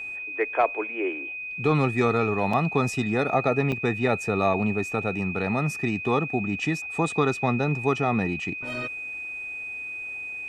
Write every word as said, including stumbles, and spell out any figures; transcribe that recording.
de capul ei. Domnul Viorel Roman, consilier, academic pe viață la Universitatea din Bremen, scriitor, publicist, fost corespondent Vocea Americii.